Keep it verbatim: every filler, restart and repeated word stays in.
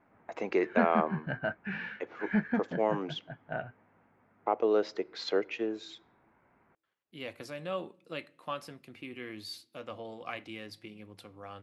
I think it um, it per- performs probabilistic searches. Yeah, because I know like quantum computers, uh, the whole idea is being able to run